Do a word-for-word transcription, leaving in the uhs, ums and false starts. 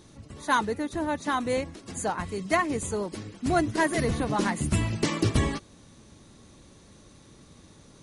شنبه تا چهارشنبه ساعت ده صبح منتظر شما هستیم.